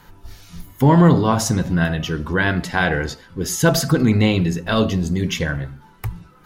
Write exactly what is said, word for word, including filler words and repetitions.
Former Lossiemouth manager Graham Tatters was subsequently named as Elgin's new chairman.